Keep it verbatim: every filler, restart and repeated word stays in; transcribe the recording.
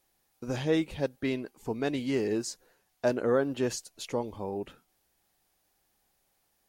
The Hague had been for many years an Orangist stronghold.